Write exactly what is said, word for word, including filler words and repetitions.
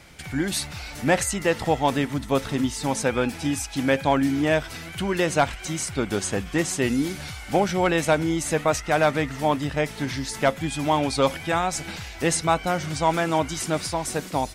Plus. Merci d'être au rendez-vous de votre émission soixante-dix qui met en lumière tous les artistes de cette décennie. Bonjour les amis, c'est Pascal avec vous en direct jusqu'à plus ou moins onze heures quinze. Et ce matin, je vous emmène en dix-neuf cent soixante-dix.